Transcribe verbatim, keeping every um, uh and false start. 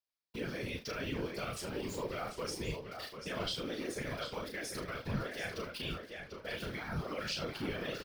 Jövő héttől a jóddal fogunk foglalkozni. Javaslom, hogy ezeket a podcastokat ne hagyjátok ki, mert hamarosan kijön egy